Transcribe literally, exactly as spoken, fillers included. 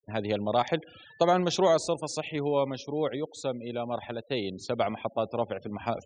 هذه المراحل. طبعا مشروع الصرف الصحي هو مشروع يقسم إلى مرحلتين، سبع محطات رفع في